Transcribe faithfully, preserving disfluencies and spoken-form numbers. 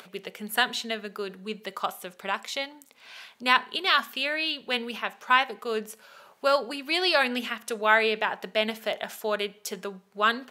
with the consumption of a good with the costs of production. Now, in our theory, when we have private goods, well, we really only have to worry about the benefit afforded to the one